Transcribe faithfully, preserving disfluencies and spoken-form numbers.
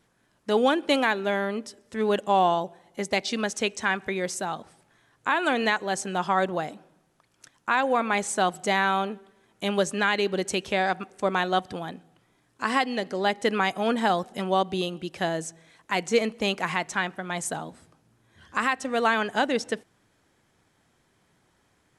The one thing I learned through it all is that you must take time for yourself. I learned that lesson the hard way. I wore myself down and was not able to take care of for my loved one. I had neglected my own health and well-being because I didn't think I had time for myself. I had to rely on others to